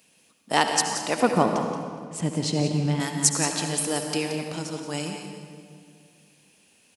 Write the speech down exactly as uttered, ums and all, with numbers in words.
That is more difficult, said the Shaggy Man, scratching his left ear in a puzzled way.